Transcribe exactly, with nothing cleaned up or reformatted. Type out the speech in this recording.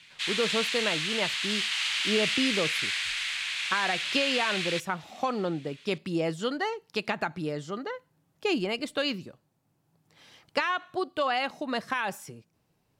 ούτως ώστε να γίνει αυτή η επίδοση. Άρα και οι άνδρες αγχώνονται και πιέζονται και καταπιέζονται και οι γυναίκες το ίδιο. Κάπου το έχουμε χάσει.